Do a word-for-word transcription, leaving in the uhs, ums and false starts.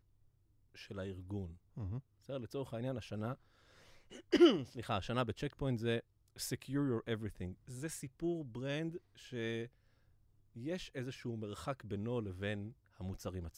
של הארגון. בסדר, לצורך העניין, השנה, סליחה, השנה בצ'ק פוינט זה Secure Your Everything. זה סיפור ברנד שיש איזשהו מרחק בינו לבין המוצרים עצמם.